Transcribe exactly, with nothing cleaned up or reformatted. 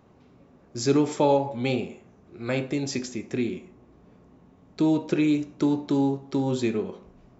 Zero four May nineteen sixty three two three two two two Zero